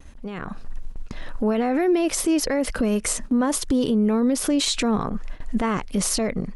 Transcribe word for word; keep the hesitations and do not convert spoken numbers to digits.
Now, whatever makes these earthquakes must be enormously strong, that is certain.